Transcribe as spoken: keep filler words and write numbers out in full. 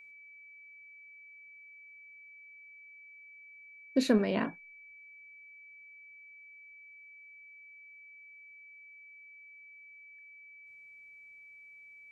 是什么呀？